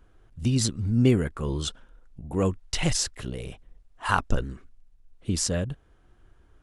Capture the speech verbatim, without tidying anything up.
"These miracles grotesquely happen," he said.